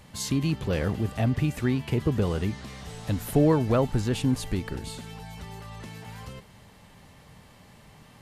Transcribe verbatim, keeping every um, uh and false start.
C D player with M P three capability, and four well-positioned speakers.